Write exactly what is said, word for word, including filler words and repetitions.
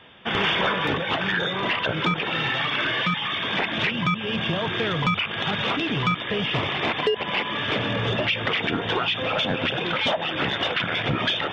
K D H L Fairmont, Acadian Station.